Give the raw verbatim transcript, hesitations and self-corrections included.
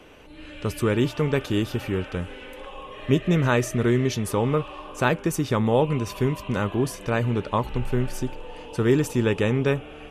das zur Errichtung der Kirche führte. Mitten im heißen römischen Sommer zeigte sich am Morgen des fünften August dreihundertachtundfünfzig, so will es die Legende,